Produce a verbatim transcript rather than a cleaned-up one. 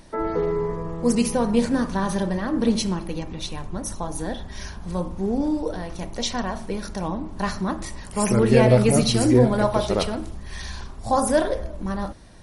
O'zbekiston mehnat vaziri bilan birinchi marta gaplashyapmiz hozir va bu katta sharaf va ehtirom. Rahmat rozi bo'lganingiz uchun, bu muloqot uchun. Hozir mana